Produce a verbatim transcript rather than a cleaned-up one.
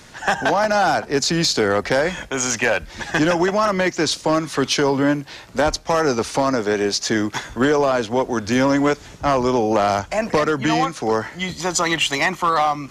Why not? It's Easter, okay? This is good. You know, we want to make this fun for children. That's part of the fun of it, is to realize what we're dealing with. A little uh, and, butter and, bean for... You said something interesting. And for... Um,